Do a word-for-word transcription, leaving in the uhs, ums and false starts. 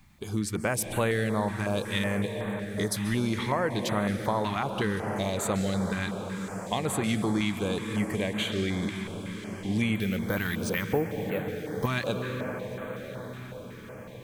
who's the best player and all that, and it's really hard to try and follow after uh, someone that honestly you believe that you could actually lead in a better example. Yeah. But